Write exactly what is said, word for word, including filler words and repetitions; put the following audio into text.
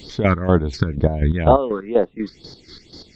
shot artist, that guy, yeah. Oh, yes, he's